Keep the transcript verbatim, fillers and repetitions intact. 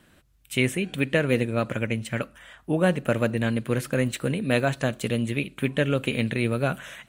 చేసి ట్విట్టర్ వేదికగా ప్రకటించాడు. ఉగాది పర్వదినాన్ని పురస్కరించుకుని మెగాస్టార్ చిరంజీవి ట్విట్టర్లోకి ఎంట్రీ ఇవ్వగా